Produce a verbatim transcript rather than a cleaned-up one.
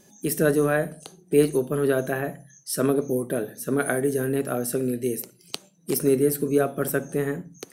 इस तरह जो है पेज ओपन हो जाता है। समग्र पोर्टल, समग्र आई डी जानने तो आवश्यक निर्देश, इस निर्देश को भी आप पढ़ सकते हैं।